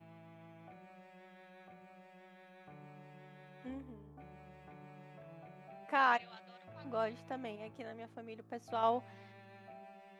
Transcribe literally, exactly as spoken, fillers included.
Uhum. Cara, eu adoro pagode também. Aqui na minha família, o pessoal